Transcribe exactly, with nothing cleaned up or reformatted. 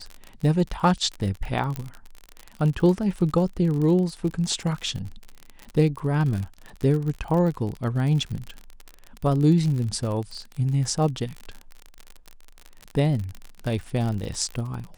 never touched their power until they forgot their rules for construction, their grammar, their rhetorical arrangement, by losing themselves in their subject. Then they found their style.